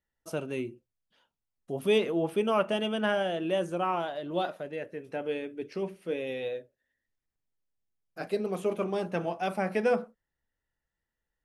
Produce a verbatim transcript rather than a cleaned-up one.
مصر دي. وفي وفي نوع تاني منها اللي هي الزراعة الواقفة ديت، انت ب- بتشوف آه، اكن ماسورة المايه انت موقفها كده،